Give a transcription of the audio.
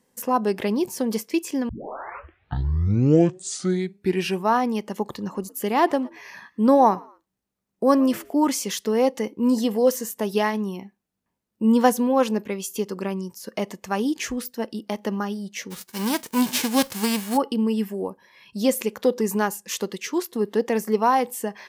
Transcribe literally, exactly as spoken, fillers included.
слабые границы, он действительно... Эмоции, переживания того, кто находится рядом, но он не в курсе, что это не его состояние. Невозможно провести эту границу. Это твои чувства и это мои чувства. Нет ничего твоего и моего. Если кто-то из нас что-то чувствует, то это разливается